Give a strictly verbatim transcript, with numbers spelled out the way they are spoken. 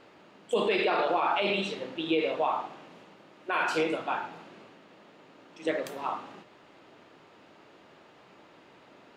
做对调的话 ，A B 写成 B A 的话，那前面怎么办？就加个负号。